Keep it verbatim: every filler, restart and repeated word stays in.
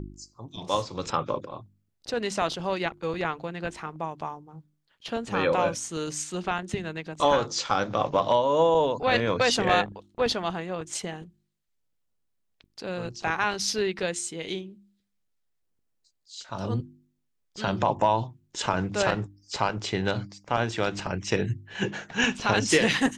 蚕宝宝什么蚕宝宝？就你小时候养有养过那个蚕宝宝吗？春蚕到没有哎。死丝方尽的那个哦，蚕，蚕宝宝哦，很为有为什么钱。为什么很有钱？这春蚕答案是一个谐音。蚕通，蚕宝嗯，宝，蚕蚕对，蚕钱呢？他很喜欢蚕钱，蚕钱。蚕线。